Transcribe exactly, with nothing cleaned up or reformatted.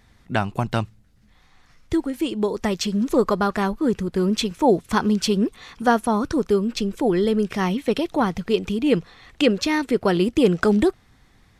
đáng quan tâm. Thưa quý vị, Bộ Tài chính vừa có báo cáo gửi Thủ tướng Chính phủ Phạm Minh Chính và Phó Thủ tướng Chính phủ Lê Minh Khái về kết quả thực hiện thí điểm kiểm tra việc quản lý tiền công đức